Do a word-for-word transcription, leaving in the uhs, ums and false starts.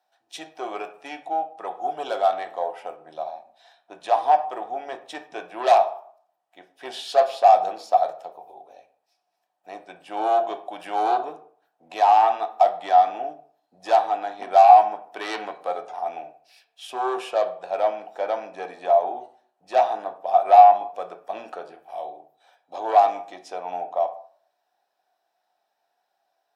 चित्त वृत्ति को प्रभु में लगाने का अवसर मिला है। तो जहां प्रभु में चित्त जुड़ा कि फिर सब साधन सार्थक हो गए। नहीं तो जोग कुजोग ज्ञान अज्ञानु जहां नहीं राम प्रेम परधानु, सो सब धर्म करम जरि जाऊ जहां न राम पद पंकज भाऊ। भगवान के चरणों का